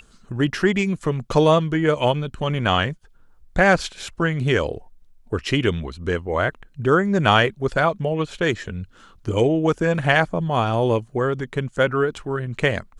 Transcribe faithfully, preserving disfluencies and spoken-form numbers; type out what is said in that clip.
Retreating from Columbia on the twenty-ninth, past Spring Hill, where Cheatham was bivouacked, during the night without molestation, though within half a mile of where the Confederates were encamped.